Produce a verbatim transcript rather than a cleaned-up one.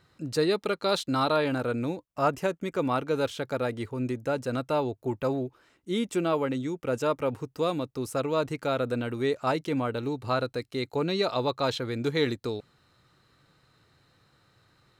ಜಯಪ್ರಕಾಶ್ ನಾರಾಯಣರನ್ನು ಆಧ್ಯಾತ್ಮಿಕ ಮಾರ್ಗದರ್ಶಕರಾಗಿ ಹೊಂದಿದ್ದ ಜನತಾ ಒಕ್ಕೂಟವು, ಈ ಚುನಾವಣೆಯು ಪ್ರಜಾಪ್ರಭುತ್ವ ಮತ್ತು ಸರ್ವಾಧಿಕಾರದ ನಡುವೆ ಆಯ್ಕೆ ಮಾಡಲು ಭಾರತಕ್ಕೆ ಕೊನೆಯ ಅವಕಾಶವೆಂದು ಹೇಳಿತು.